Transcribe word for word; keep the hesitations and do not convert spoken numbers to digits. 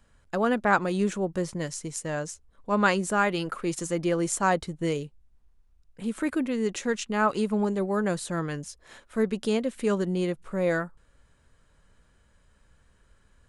I went about my usual business, he says, while my anxiety increased as I daily sighed to thee. He frequented the church now even when there were no sermons, for he began to feel the need of prayer.